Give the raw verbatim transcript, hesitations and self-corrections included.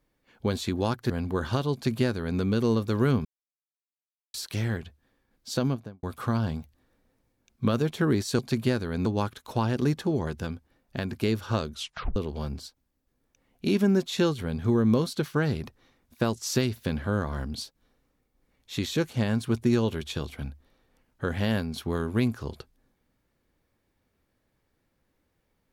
When she walked in, were huddled together in the middle of the room. Scared. Some of them were crying. Mother Teresa together and walked quietly toward them and gave hugs to little ones. Even the children who were most afraid felt safe in her arms. She shook hands with the older children. Her hands were wrinkled.